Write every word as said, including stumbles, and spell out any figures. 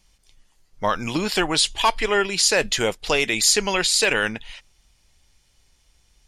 Martin Luther was popularly said to have played a similar cittern.